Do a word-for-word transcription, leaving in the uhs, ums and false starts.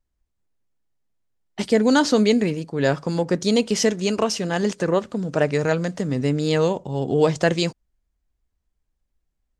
Es que algunas son bien ridículas, como que tiene que ser bien racional el terror como para que realmente me dé miedo o, o estar bien.